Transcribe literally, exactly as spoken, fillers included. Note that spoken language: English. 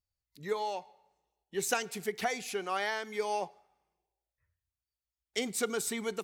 your, your sanctification. I am your intimacy with the